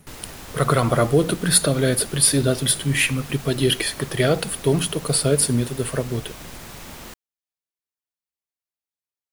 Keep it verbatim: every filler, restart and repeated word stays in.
Программа работы представляется Председательствующим и при поддержке Секретариата в том, что касается методов работы.